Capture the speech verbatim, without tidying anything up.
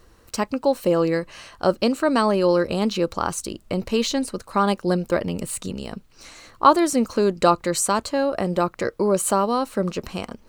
technical failure of inframalleolar angioplasty in patients with chronic limb-threatening ischemia. Authors include Doctor Sato and Doctor Urasawa from Japan.